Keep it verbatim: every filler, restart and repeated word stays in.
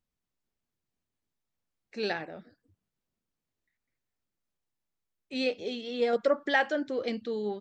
Claro. Y, y- y otro plato en tu, en tu